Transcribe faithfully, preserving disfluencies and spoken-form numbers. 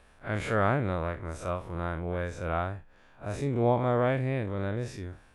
I'm sure I'm not like myself when I'm away, said I. I seem to want my right hand when I miss you.